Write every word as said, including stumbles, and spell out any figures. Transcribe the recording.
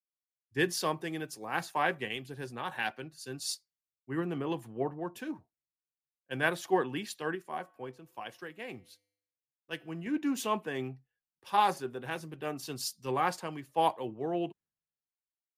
did something in its last five games that has not happened since we were in the middle of World War Two. And that is score at least thirty-five points in five straight games. Like, when you do something positive that hasn't been done since the last time we fought a world